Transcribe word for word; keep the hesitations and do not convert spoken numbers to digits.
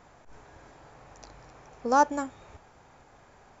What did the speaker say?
ладно